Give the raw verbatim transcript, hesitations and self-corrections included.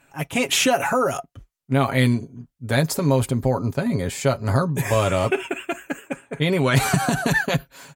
I can't shut her up. No, and that's the most important thing is shutting her butt up. Anyway,